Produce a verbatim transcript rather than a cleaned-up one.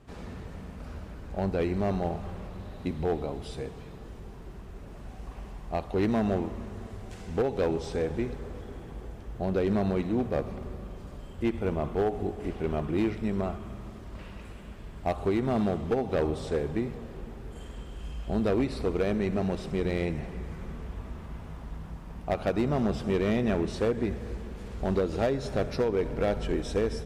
onda imamo i Boga u sebi. Ako imamo Boga u sebi, onda imamo i ljubav i prema Bogu i prema bližnjima. Ako imamo Boga u sebi, onda u isto vrijeme imamo smirenje. A kad imamo smirenja u sebi, onda zaista čovjek, braćo i sestre,